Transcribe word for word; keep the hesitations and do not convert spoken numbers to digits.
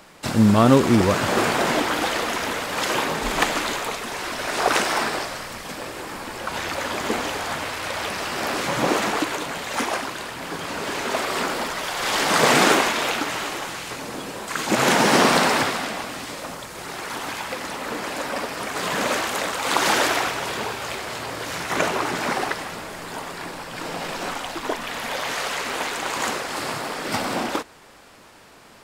In mano iwa.